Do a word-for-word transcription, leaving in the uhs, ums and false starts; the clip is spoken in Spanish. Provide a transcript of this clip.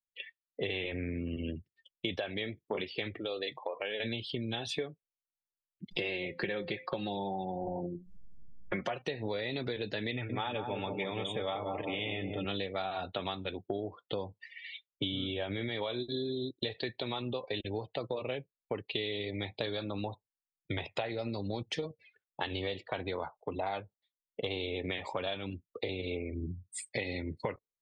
Em, y también, por ejemplo, de correr en el gimnasio, eh, creo que es como, en parte es bueno, pero también es malo, como que uno se va aburriendo, no le va tomando el gusto. Y a mí me igual le estoy tomando el gusto a correr porque me está ayudando, mu- me está ayudando mucho a nivel cardiovascular, eh, mejorar un, eh, eh,